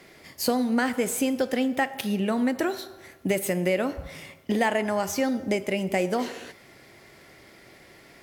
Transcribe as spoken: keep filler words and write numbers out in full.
Son más de ciento treinta kilómetros de senderos, la renovación de treinta y dos